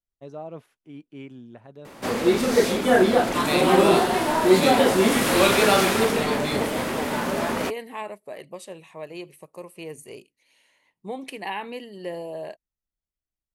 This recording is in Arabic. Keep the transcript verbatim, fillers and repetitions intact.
عايز اعرف ايه ايه الهدف. خلينا هعرف بقى البشر اللي حواليا بيفكروا فيا ازاي. ممكن اعمل